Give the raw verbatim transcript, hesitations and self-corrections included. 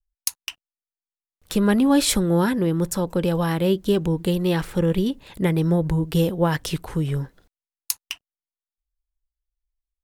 Kimani wa Ichung'wa niwe mũtongoria wa arĩa aingĩ mbunge-inĩ ya bũrũri na nĩ mũmbunge wa Kikuyu.